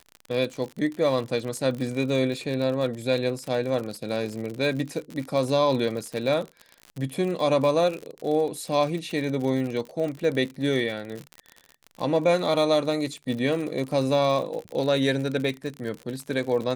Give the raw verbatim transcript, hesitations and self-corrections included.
Evet, çok büyük bir avantaj. Mesela bizde de öyle şeyler var. Güzel Yalı sahili var mesela İzmir'de. Bir, t- bir kaza oluyor mesela. Bütün arabalar o sahil şeridi boyunca komple bekliyor yani. Ama ben aralardan geçip gidiyorum. E, Kaza olay yerinde de bekletmiyor. Polis direkt oradan